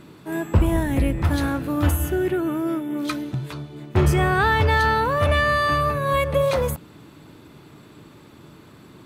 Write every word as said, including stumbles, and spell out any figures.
प्यार का वो सुरूर जाना ना दिल